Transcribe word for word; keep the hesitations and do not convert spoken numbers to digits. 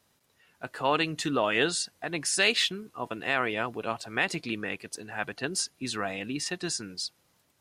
According to lawyers, annexation of an area would automatically make its inhabitants Israeli citizens.